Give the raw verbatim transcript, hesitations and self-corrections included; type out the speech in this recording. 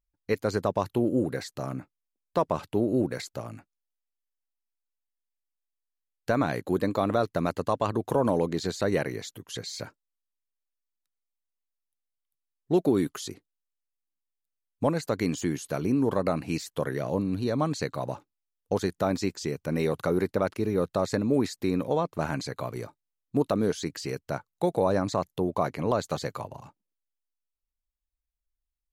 Että se tapahtuu uudestaan. Tapahtuu uudestaan. Tämä ei kuitenkaan välttämättä tapahdu kronologisessa järjestyksessä. Luku yksi. Monestakin syystä Linnunradan historia on hieman sekava. Osittain siksi, että ne, jotka yrittävät kirjoittaa sen muistiin, ovat vähän sekavia. Mutta myös siksi, että koko ajan sattuu kaikenlaista sekavaa.